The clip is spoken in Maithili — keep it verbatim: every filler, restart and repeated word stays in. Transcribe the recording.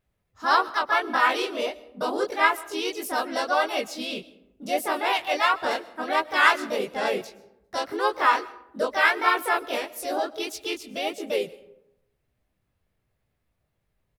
हम अपन बाड़ी में बहुत रास चीज सब लगौने छी जे समय अयला पर हमरा काज दैत अछि। कखनो काल दोकानदार सबकेँ सेहो किछु किछु बेच दैत